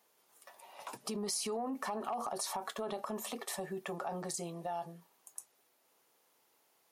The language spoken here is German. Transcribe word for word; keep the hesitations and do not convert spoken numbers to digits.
Die Mission kann auch als Faktor der Konfliktverhütung angesehen werden.